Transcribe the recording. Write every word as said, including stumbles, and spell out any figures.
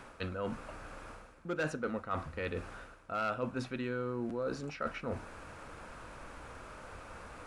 windmill, but that's a bit more complicated. I uh, hope this video was instructional.